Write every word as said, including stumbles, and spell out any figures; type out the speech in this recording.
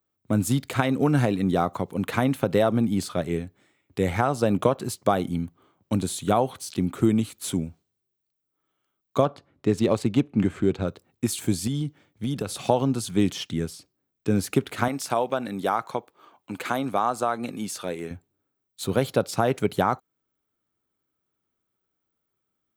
Man sieht kein Unheil in Jakob und kein Verderben in Israel. Der Herr, sein Gott, ist bei ihm, und es jauchzt dem König zu. Gott, der sie aus Ägypten geführt hat, ist für sie wie das Horn des Wildstiers. Denn es gibt kein Zaubern in Jakob und kein Wahrsagen in Israel. Zu rechter Zeit wird Jakob